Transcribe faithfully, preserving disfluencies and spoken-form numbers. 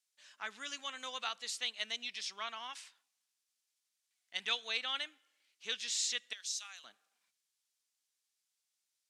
I really want to know about this thing, and then you just run off and don't wait on him, he'll just sit there silent.